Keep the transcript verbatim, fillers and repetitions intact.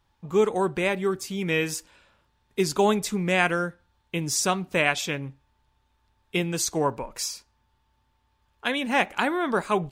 good or bad your team is, is going to matter in some fashion in the scorebooks. I mean, heck, I remember how